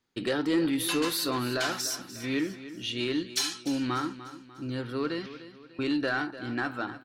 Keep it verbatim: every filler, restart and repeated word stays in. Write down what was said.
Les gardiens du sceau sont Lars, Vul, Gilles, Uma, Nirure, Wilda et Nava.